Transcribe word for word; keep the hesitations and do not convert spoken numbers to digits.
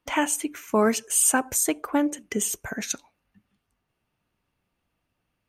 Fantastic Four's subsequent dispersal.